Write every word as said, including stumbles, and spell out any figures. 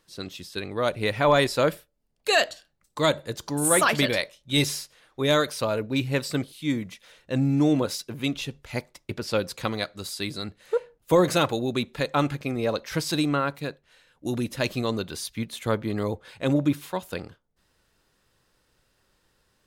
since she's sitting right here. How are you, Soph? Good. Good. It's great excited. to be back. Yes, we are excited. We have some huge, enormous, adventure-packed episodes coming up this season. For example, we'll be p- unpicking the electricity market, we'll be taking on the disputes tribunal, and we'll be frothing